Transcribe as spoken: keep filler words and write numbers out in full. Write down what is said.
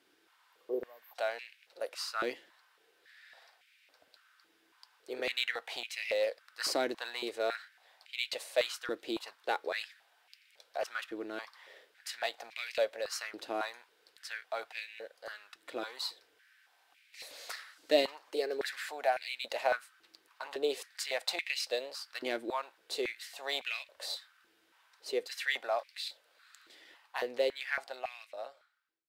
down, like so. You may need a repeater here. The side of the lever, you need to face the repeater that way, as most people know, to make them both open at the same time. So open and close. Then the animals will fall down, and you need to have underneath, so you have two pistons, then you have one, two, three blocks. So you have the three blocks, and then you have the lava,